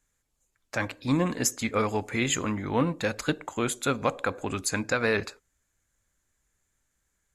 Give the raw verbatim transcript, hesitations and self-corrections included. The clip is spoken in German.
Dank ihnen ist die Europäische Union der drittgrößte Wodka-Produzent der Welt.